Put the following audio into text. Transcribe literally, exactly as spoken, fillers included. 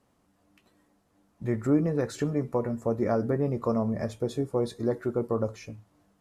The Drine is extremely important for the Albanian economy, especially for its electrical production.